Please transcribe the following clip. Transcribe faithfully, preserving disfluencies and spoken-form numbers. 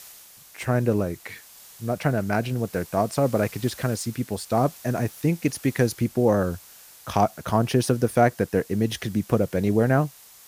trying to like I'm not trying to imagine what their thoughts are, but I could just kind of see people stop. And I think it's because people are co- conscious of the fact that their image could be put up anywhere now.